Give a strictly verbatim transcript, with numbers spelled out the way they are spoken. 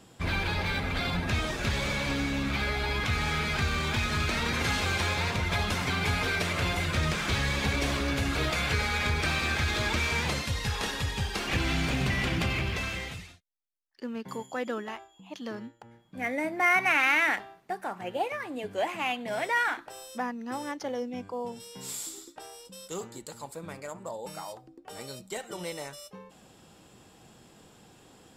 Umeko quay đầu lại, hét lớn. Nhanh lên Ban à, tớ còn phải ghé rất là nhiều cửa hàng nữa đó. Ban ngao ngán trả lời Umeko. Ước gì tớ không phải mang cái đống đồ của cậu, bạn gần chết luôn đây nè.